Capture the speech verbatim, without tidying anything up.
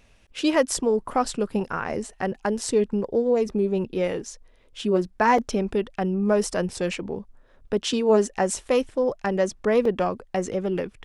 She had small cross-looking eyes and uncertain, always moving ears. She was bad-tempered and most unsociable, but she was as faithful and as brave a dog as ever lived.